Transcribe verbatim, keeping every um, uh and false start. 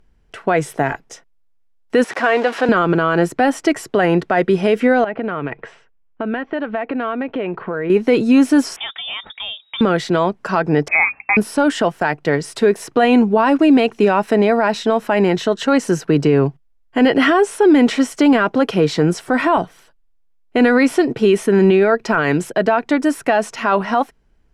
twice that. This kind of phenomenon is best explained by behavioral economics, a method of economic inquiry that uses emotional, cognitive, and social factors to explain why we make the often irrational financial choices we do. And it has some interesting applications for health. In a recent piece in the New York Times, a doctor discussed how health